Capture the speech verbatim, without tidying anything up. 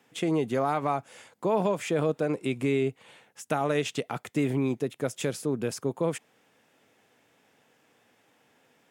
Čejně dělává, koho všeho ten Iggy stále ještě aktivní, teďka s čerstvou deskou, koho všeho